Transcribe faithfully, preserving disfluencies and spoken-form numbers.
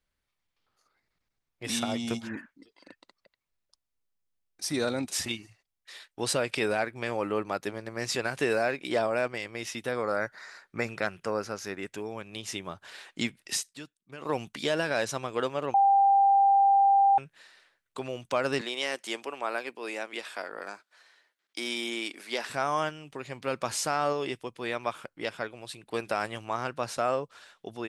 Exacto. Y sí, adelante. Sí. Vos sabés que Dark me voló el mate. Me mencionaste Dark y ahora me, me hiciste acordar. Me encantó esa serie, estuvo buenísima. Y es- yo me rompía la cabeza, me acuerdo, me rompía como un par de líneas de tiempo nomás las que podían viajar, ¿verdad? Y viajaban, por ejemplo, al pasado y después podían baja- viajar como cincuenta años más al pasado o